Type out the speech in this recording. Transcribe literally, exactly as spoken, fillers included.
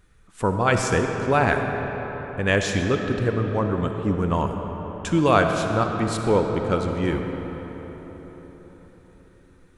For my sake, glad. And as she looked at him in wonderment, he went on, two lives should not be spoilt because of you.